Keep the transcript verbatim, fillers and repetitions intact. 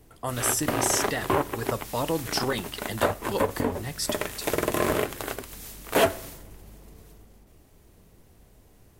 on a city step with a bottled drink and a book next to it.